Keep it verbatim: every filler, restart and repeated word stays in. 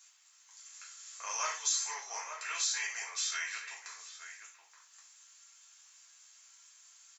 Ларгус фургон. Плюсы и минусы. Ютуб.